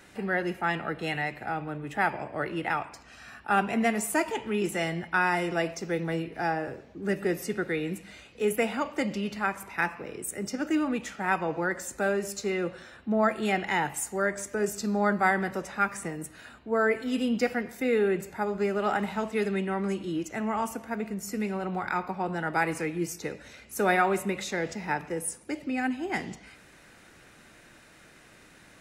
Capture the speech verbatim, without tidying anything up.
can rarely find organic um, when we travel or eat out. Um, and then a second reason I like to bring my uh, Live Good Super Greens is they help the detox pathways. And typically when we travel, we're exposed to more E M Fs, we're exposed to more environmental toxins, we're eating different foods, probably a little unhealthier than we normally eat, and we're also probably consuming a little more alcohol than our bodies are used to. So I always make sure to have this with me on hand.